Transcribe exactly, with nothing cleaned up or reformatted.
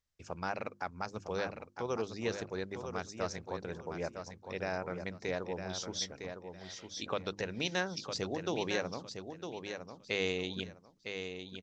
difamar a más no poder. Todos los días te podían difamar si estabas en contra del gobierno. Era realmente algo muy sucio. Y cuando termina su segundo gobierno, segundo gobierno, eh, y, eh, y